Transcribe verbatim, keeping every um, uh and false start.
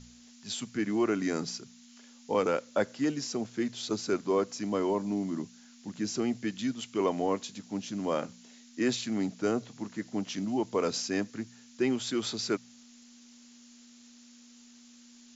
de superior aliança. Ora, aqueles são feitos sacerdotes em maior número, porque são impedidos pela morte de continuar. Este, no entanto, porque continua para sempre, tem o seu sacerdócio